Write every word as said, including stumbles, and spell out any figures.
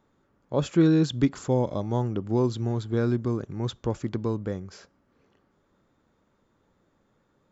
Australia's Big Four are among the world's most valuable and most profitable banks